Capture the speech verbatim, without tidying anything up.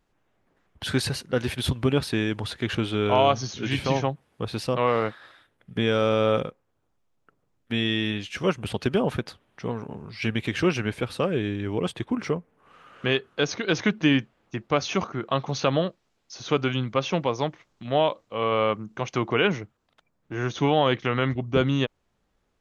Parce que ça, c'est- la définition de bonheur, c'est bon, c'est quelque chose Ah, euh, c'est de subjectif, différent. hein. Ouais, c'est ça. Ouais, ouais. Mais euh, mais tu vois, je me sentais bien en fait. Tu vois, genre, j'aimais quelque chose, j'aimais faire ça et voilà, c'était cool, tu vois. Mais est-ce que est-ce que t'es t'es pas sûr que inconsciemment ce soit devenu une passion? Par exemple, moi, euh, quand j'étais au collège, je jouais souvent avec le même groupe d'amis.